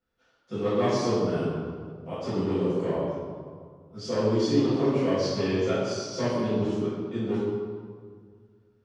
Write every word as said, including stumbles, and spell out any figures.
to the lust of men, but to the will of God. And so we see the contrast here, that something in the, in the